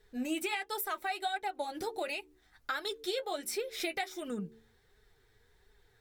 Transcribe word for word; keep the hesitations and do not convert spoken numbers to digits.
নিজে এত সাফাই গাওয়াটা বন্ধ করে আমি কি বলছি সেটা শুনুন।